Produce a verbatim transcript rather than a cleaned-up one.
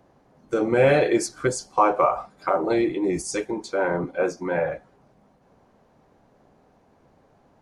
The mayor is Chris Piper, currently in his second term as mayor.